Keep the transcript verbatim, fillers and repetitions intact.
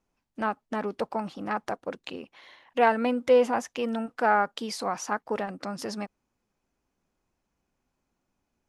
Na- Naruto con Hinata, porque realmente Sasuke nunca quiso a Sakura, entonces me